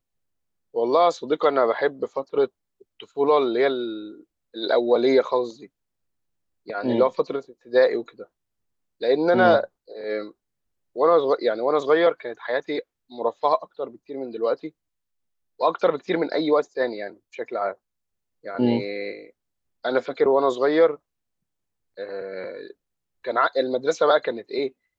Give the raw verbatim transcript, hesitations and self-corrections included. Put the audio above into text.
والله يا صديقي، انا بحب فتره الطفوله اللي هي ال- الاوليه خالص دي. يعني اللي هو امم. فتره ابتدائي وكده. لان انا امم. آم، وانا صغير يعني وانا صغير كانت حياتي مرفهه اكتر بكتير من دلوقتي، واكتر بكتير من اي وقت تاني يعني بشكل عام. يعني امم. انا فاكر وانا صغير، آه، كان ع- المدرسه بقى كانت ايه؟